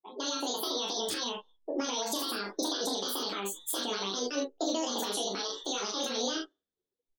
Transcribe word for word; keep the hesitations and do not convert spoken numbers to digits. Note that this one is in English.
Now you activate the second year, okay, your entire library was just Excel. You take that and you take your best seven cards, stack your library. And um, if you build it, I think what I'm sure you can find it, figure out like every time I do that,